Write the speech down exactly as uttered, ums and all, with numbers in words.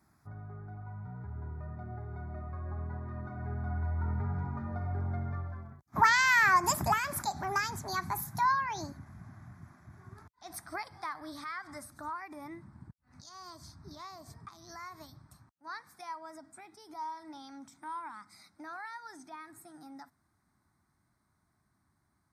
Wow, this landscape reminds me of a story. It's great that we have this garden. Yes, yes, I love it. Once there was a pretty girl named Nora. Nora was dancing in the